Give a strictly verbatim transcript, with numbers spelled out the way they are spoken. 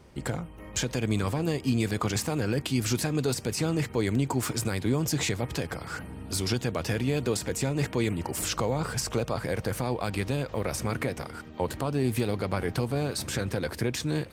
Przeterminowane i niewykorzystane leki wrzucamy do specjalnych pojemników znajdujących się w aptekach. Zużyte baterie do specjalnych pojemników w szkołach, sklepach R T V A G D oraz marketach. Odpady wielogabarytowe, sprzęt elektryczny,